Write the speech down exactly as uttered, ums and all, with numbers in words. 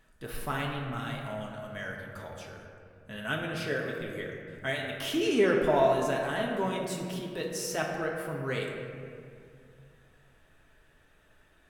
Defining my own American culture. And I'm going to share it with you here. All right, and the key here, Paul, is that I'm going to keep it separate from rape.